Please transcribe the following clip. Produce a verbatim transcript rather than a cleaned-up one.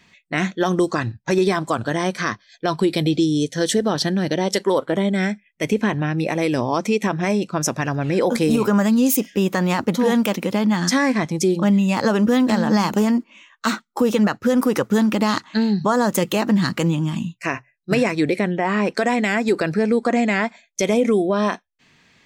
นะลองดูก่อนพยายามก่อนก็ได้ค่ะลองคุยกันดีๆเธอช่วยบอกฉันหน่อยก็ได้จะโกรธก็ได้นะแต่ที่ผ่านมามีอะไรหรอที่ทำให้ความสัมพันธ์เรามันไม่โอเคอยู่กันมาตั้งยี่สิบปีตอนนี้เป็นเพื่อนกันก็ได้นะใช่ค่ะจริงๆวันนี้เราเป็นเพื่อนกันแล้วแหละเพราะฉะนั้นอ่ะคุยกันแบบเพื่อนคุยกับเพื่อนก็ได้ว่าเราจะแก้ปัญหากันยังไงค่ะไม่อยากอยู่ด้วยกันได้ก็ได้นะอยู่กันเพื่อลูกก็ได้นะจะได้รู้ว่า